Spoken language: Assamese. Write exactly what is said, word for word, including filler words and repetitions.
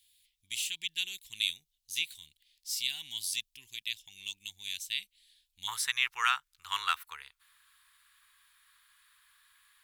বিশ্ববিদ্যালয়খনেও যিখন চিয়া মছজিদটোৰ সৈতে সংলগ্ন হৈ আছে মহচেনীৰ পৰা ধন লাভ কৰে।